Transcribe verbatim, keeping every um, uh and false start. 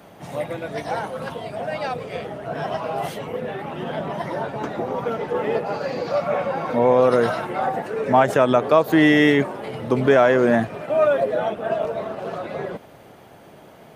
और माशाल्लाह काफ़ी दुम्बे आए हुए हैं।